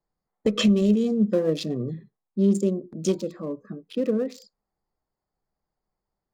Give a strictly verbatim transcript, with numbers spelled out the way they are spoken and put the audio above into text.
The Canadian version, using digital computers,